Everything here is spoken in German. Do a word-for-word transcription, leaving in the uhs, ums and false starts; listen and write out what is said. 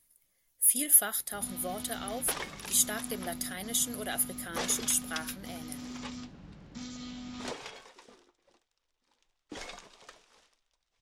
Vielfach tauchen Worte auf, die stark dem lateinischen oder afrikanischen Sprachen ähneln.